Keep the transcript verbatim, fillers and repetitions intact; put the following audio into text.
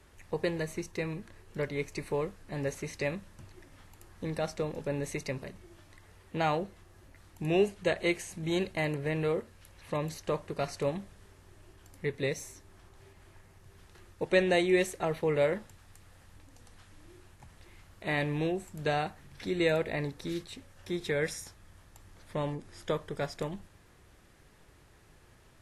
open the system.ext for and the system. In custom, open the system file. Now move the X bin and vendor from stock to custom. Replace. Open the U S R folder and move the key layout and key features from stock to custom.